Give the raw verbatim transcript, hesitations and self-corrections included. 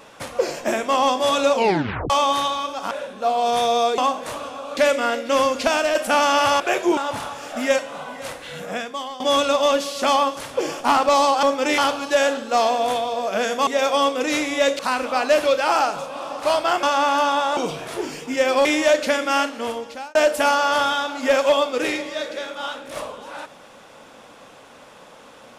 امام الحق لا که من نوکرتم بگو یه امام العشاق ابا عمری عبدالله امام یه عمری کربله دو دست با من یه عمری که من نوکرتم یه عمری